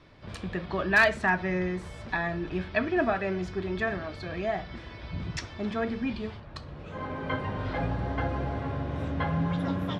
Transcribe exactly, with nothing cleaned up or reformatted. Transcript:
they've got nice service, and if everything about them is good in general. So yeah, enjoy the video.